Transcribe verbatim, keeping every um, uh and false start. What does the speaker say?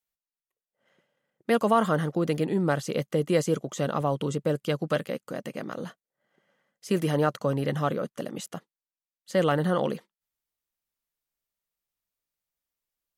Melko varhain hän kuitenkin ymmärsi, ettei tie sirkukseen avautuisi pelkkiä kuperkeikkoja tekemällä. Silti hän jatkoi niiden harjoittelemista. Sellainen hän oli.